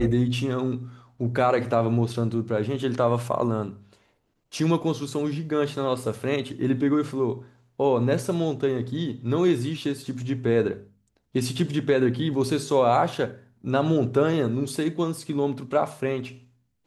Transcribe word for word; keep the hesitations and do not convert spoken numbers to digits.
E daí tinha um, o cara que tava mostrando tudo pra gente, ele tava falando. Tinha uma construção gigante na nossa frente, ele pegou e falou: Ó, nessa montanha aqui não existe esse tipo de pedra. Esse tipo de pedra aqui você só acha na montanha, não sei quantos quilômetros pra frente.